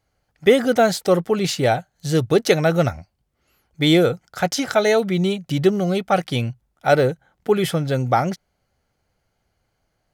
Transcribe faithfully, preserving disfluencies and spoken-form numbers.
बे गोदान स्ट'र पलिसिया जोबोद जेंना गोनां। बेयो खाथि-खालायाव बिनि दिदोम-नङै पार्किं आरो पल्युसनजों बांसिन